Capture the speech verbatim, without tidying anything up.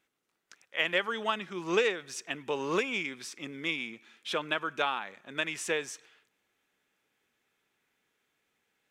And everyone who lives and believes in me shall never die. And then he says,